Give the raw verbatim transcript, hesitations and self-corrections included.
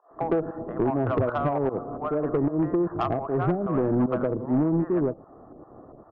Hemos trabajado fuertemente apoyando en lo pertinente